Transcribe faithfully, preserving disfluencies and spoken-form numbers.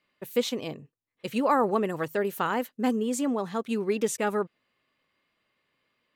Deficient in. If you are a woman over thirty-five, magnesium will help you rediscover